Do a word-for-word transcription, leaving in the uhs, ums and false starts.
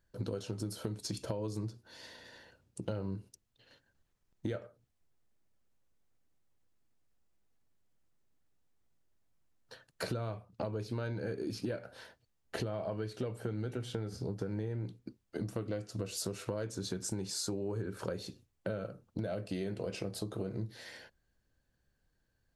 In Deutschland sind es fünfzigtausend. Ähm, ja, klar, aber ich meine, äh, ich, ja, klar, aber ich glaube, für ein mittelständisches Unternehmen im Vergleich zum Beispiel zur Schweiz ist jetzt nicht so hilfreich, äh, eine A G in Deutschland zu gründen.